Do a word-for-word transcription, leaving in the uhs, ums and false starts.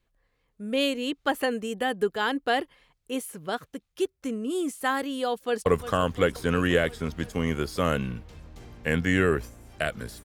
मेरी पसंदीदा दुकान पर इस वक्त कितनी सारी offers of complex interreactions between the sun and the earth atmosphere.